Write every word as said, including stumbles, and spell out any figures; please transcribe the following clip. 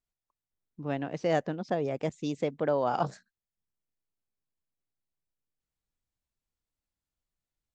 Bueno, ese dato no sabía que así se probaba.